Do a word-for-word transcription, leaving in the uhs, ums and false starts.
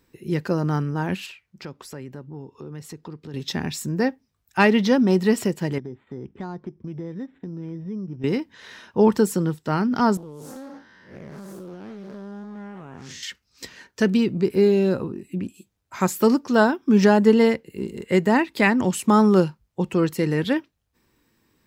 yakalananlar çok sayıda bu meslek grupları içerisinde. Ayrıca medrese talebesi, katip, müderris ve müezzin gibi orta sınıftan az. Tabii e, hastalıkla mücadele ederken Osmanlı otoriteleri